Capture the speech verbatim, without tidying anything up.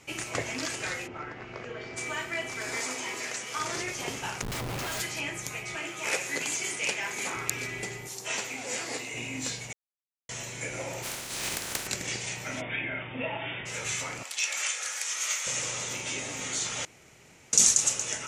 And the starting bar. Delicious flatbreads, burgers, and tenders. All under ten bucks. Plus a chance to win twenty K at Ruby Tuesday dot com. Happy holidays. You know, I love you. Yeah. The final chapter begins.